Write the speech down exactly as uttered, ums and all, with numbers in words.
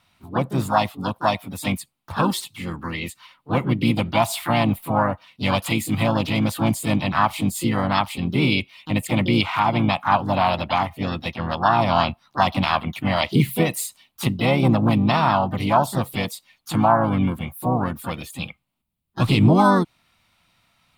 what does life look like for the Saints post Drew Brees? What would be the best friend for, you know, a Taysom Hill, a Jameis Winston, an option C or an option D? And it's going to be having that outlet out of the backfield that they can rely on, like an Alvin Kamara. He fits today in the win now, but he also fits tomorrow and moving forward for this team. Okay, more